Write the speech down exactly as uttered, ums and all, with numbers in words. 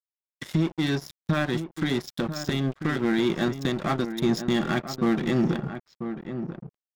He is parish priest of Saint Gregory and Saint Augustine's near Oxford, England.